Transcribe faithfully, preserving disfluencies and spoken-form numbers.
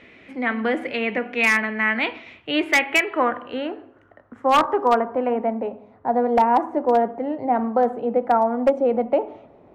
Numbers ഏതൊക്കെയാണെന്നാണ്. ഈ second കോ ഈ fourth കോളത്തിൽ എഴുതണ്ടേ. അഥവാ ലാസ്റ്റ് കോളത്തിൽ നമ്പേഴ്സ് ഇത് കൗണ്ട് ചെയ്തിട്ട്